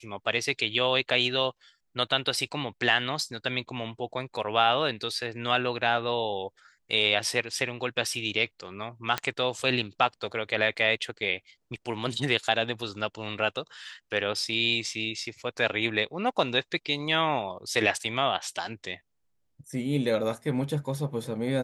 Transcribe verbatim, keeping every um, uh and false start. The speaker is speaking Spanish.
Parece que yo he caído no tanto así como plano, sino también como un poco encorvado, entonces no ha logrado eh, hacer ser un golpe así directo, ¿no? Más que todo fue el impacto, creo que la que ha hecho que mis pulmones dejaran de funcionar por un rato, pero sí, sí, sí fue terrible. Uno cuando es pequeño se lastima bastante. Sí, la verdad es que muchas cosas, pues a mí